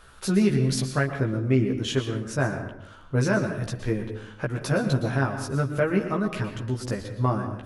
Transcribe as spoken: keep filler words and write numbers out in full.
After leaving Mister Franklin and me at the Shivering Sand, Rosanna, it appeared, had returned to the house in a very unaccountable state of mind.